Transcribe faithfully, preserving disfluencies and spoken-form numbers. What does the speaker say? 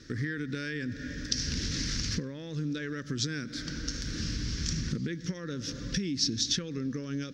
are here today and for all whom they represent. A big part of peace is children growing up